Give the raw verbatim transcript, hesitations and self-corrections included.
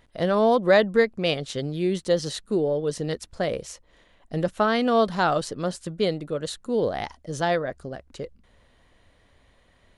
An old red-brick mansion used as a school was in its place, and a fine old house it must have been to go to school at, as I recollect it.